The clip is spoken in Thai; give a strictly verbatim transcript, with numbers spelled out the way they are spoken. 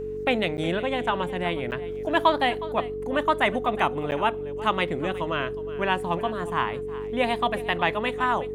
เป็นอย่างนี้แล้วก็ยังจะเอามาแสดงอย่างนะกูไม่เข้าใจแบบกูไม่เข้าใจผู้กำกับมึงเลยว่าทำไมถึงเลือกเขามาเวลาซ้อมก็มาสายเรียกให้เข้าไปสแตนด์บายก็ไม่เข้า